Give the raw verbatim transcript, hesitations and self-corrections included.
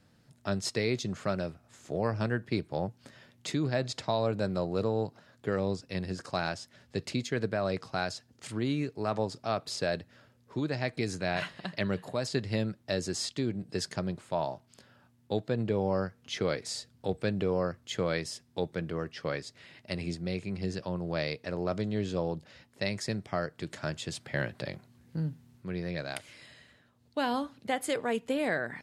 On stage in front of four hundred people, two heads taller than the little girls in his class, the teacher of the ballet class three levels up said, "Who the heck is that?" and requested him as a student this coming fall. Open door choice, open door choice, open door choice. And he's making his own way at eleven years old, thanks in part to conscious parenting. Mm. What do you think of that? Well, that's it right there.